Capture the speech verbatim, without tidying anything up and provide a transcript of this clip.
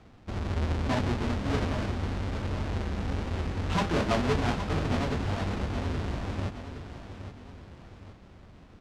ถ้าเกิดเราเลือกมาก็ต้องเป็นแทน